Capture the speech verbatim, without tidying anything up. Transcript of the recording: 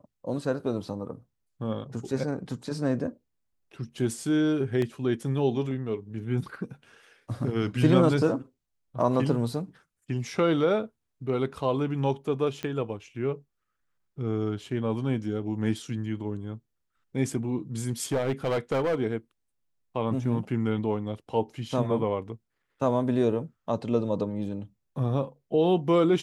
Onu seyretmedim sanırım. Ha, bu, e, Türkçesi, Türkçesi neydi? Türkçesi Hateful Eight'in ne olur bilmiyorum. Bilmem, e, Film bilmem ne. nasıl? Anlatır Film mısın? film şöyle, böyle karlı bir noktada şeyle başlıyor. E, şeyin adı neydi ya? Bu Mace Windu'da oynayan. Neyse, bu bizim siyahi karakter var ya, hep Hı Tarantino'nun hı. filmlerinde oynar. Pulp Fiction'da da Tamam. vardı. Tamam biliyorum. Hatırladım adamın yüzünü. Aha, o böyle